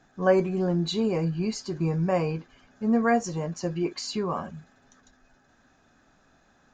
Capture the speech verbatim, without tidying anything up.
Lady Lingiya used to be a maid in the residence of Yixuan.